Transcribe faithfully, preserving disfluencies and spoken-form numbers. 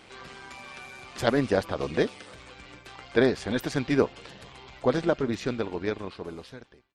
¿Saben ya hasta dónde? Tres. En este sentido, ¿cuál es la previsión del Gobierno sobre los ERTE?